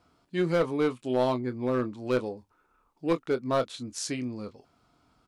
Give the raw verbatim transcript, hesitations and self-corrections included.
You have lived long and learned little, looked at much and seen little.